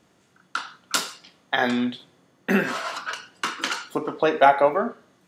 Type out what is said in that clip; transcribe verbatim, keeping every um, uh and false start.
and flip the plate back over